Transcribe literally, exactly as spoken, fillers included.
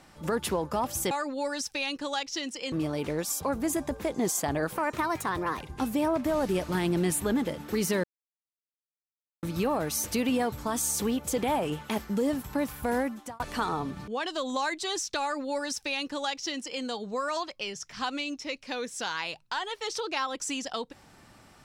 virtual golf sim, Star Wars fan collections in simulators, or visit the fitness center for a Peloton ride. Availability at Langham is limited. Reserve your Studio Plus suite today at live preferred dot com. One of the largest Star Wars fan collections in the world is coming to Cosi. Unofficial Galaxies open